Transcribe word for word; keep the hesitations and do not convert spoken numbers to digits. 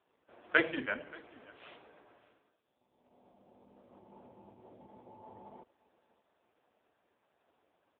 Thank you, Ken.